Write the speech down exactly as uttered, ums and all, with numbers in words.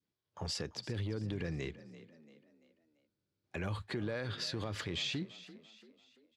en cette période de l'année. Alors que l'air se rafraîchit,